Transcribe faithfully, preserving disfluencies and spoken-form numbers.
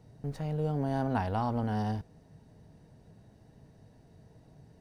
มันใช่เรื่องไหมมันหลายรอบแล้วนะ